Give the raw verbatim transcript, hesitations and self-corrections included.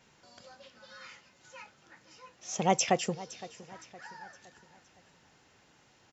срать хочу